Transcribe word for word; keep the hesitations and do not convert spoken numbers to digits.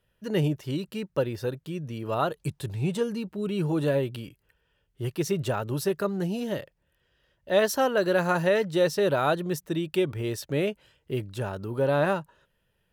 नहीं थी कि परिसर की दीवार इतनी जल्दी पूरी हो जाएगी। यह किसी जादू से कम नहीं है। ऐसा लग रहा है जैसे राजमिस्त्री के भेस में एक जादूगर आया